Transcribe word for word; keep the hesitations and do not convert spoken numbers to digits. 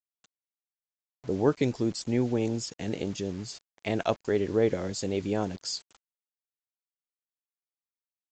The work includes new wings and engines, and upgraded radars and avionics.